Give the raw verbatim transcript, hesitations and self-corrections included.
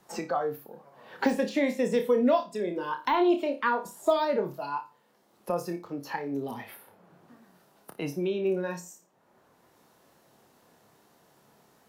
to go for. Because the truth is, if we're not doing that, anything outside of that doesn't contain life. Is meaningless.